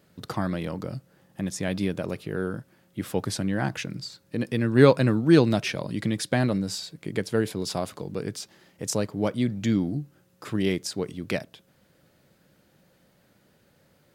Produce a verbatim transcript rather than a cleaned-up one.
karma yoga. And it's the idea that like you're, you focus on your actions in, in a real, in a real nutshell. You can expand on this. It gets very philosophical, but it's, it's like what you do creates what you get.